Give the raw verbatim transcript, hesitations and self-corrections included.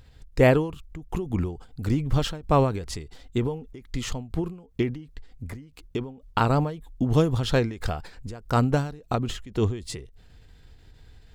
তেরোর টুকরোগুলো গ্রীক ভাষায় পাওয়া গেছে এবং একটি সম্পূর্ণ এডিক্ট গ্রীক এবং আরামাইক উভয় ভাষায় লেখা, যা কান্দাহারে আবিষ্কৃত হয়েছে।